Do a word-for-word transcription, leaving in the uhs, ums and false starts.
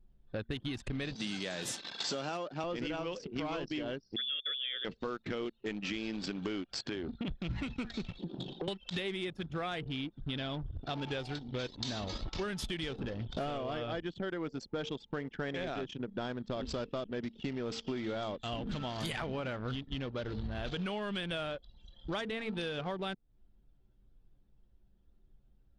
I think he is committed to you guys. So how how is and it out will, of surprise, be guys? A fur coat and jeans and boots too. Well, Davey, it's a dry heat, you know, out in the desert, but no, we're in studio today. Oh, so, I, uh, I just heard it was a special spring training yeah. edition of Diamond Talk, so I thought maybe Cumulus flew you out. Oh, come on. Yeah, whatever. You, you know better than that. But Norm and uh, right, Danny, the hardline.